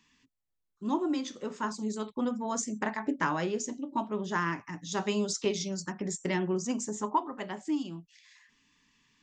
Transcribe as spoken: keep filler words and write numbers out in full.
Normalmente eu faço um risoto quando eu vou assim para a capital. Aí eu sempre compro já, já vem os queijinhos daqueles triângulos, você só compra um pedacinho.